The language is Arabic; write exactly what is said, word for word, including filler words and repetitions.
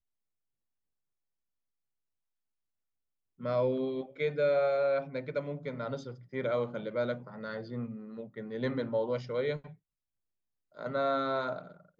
ما هو كده، احنا كده ممكن هنصرف كتير قوي، خلي بالك، فاحنا عايزين ممكن نلم الموضوع شوية. انا